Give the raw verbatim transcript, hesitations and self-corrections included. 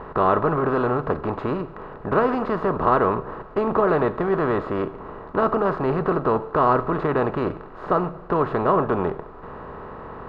Carbon విడుదలను తగ్గించి driving చేసే భారం ఇంకోళ్ళ నెత్తి మీద వేసి నాకు నా స్నేహితులతో కార్పూల్ చేయడానికి సంతోషంగా ఉంటుంది.